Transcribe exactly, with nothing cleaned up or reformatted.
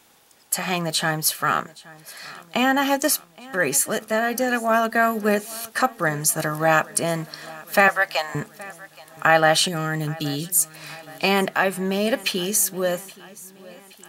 to hang the chimes from. And I have this bracelet that I did a while ago with cup rims that are wrapped in fabric and eyelash yarn and beads. And I've made a piece with